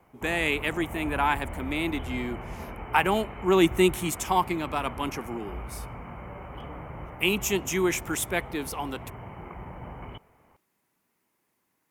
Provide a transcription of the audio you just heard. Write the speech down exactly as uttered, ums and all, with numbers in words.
Obey everything that I have commanded you, I don't really think he's talking about a bunch of rules. Ancient Jewish perspectives on the